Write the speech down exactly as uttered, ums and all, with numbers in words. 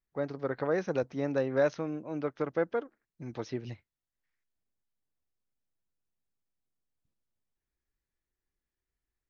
encuentro, pero que vayas a la tienda y veas un, un doctor Pepper, imposible.